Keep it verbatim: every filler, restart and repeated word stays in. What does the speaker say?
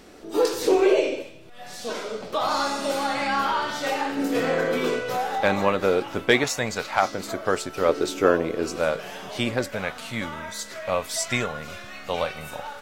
And one of the, the biggest things that happens to Percy throughout this journey is that he has been accused of stealing the lightning bolt.